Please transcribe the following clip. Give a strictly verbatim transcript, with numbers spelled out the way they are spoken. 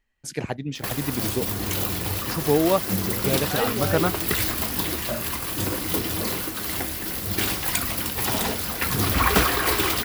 ماسك الحديد، مش الحديد اللي بيزق. شوف هو جاي داخل على المكنه.